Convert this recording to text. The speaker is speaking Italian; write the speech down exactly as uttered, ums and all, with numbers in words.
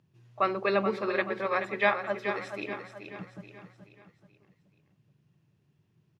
quando quella bussola dovrebbe trovarsi già al suo destino.